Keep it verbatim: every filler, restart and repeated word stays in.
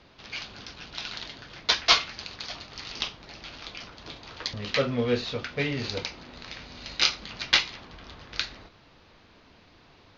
Il n'y a pas de mauvaise surprise.